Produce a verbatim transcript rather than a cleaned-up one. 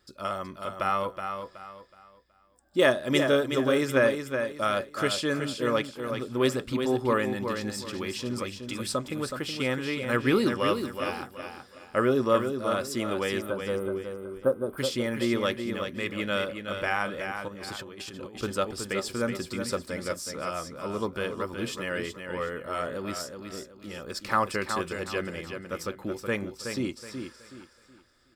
um, about about. Yeah, I mean, yeah, the, I mean the ways the, that, ways that uh, Christians, uh, Christians or like, or like the ways that people who are in indigenous situations like do like, something do with Christianity, and I really and love I really that. that. I really love, I really love uh, seeing the ways, the ways that, the, that, that Christianity, like you know, like maybe in a, in a bad and colonial situation, opens up a space for them to do something that's um, a little bit revolutionary, or uh, at least, you know, is counter to the hegemony. That's a cool thing to see.